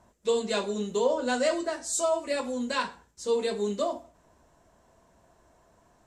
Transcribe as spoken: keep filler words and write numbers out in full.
Donde abundó la deuda, sobreabunda, sobreabundó.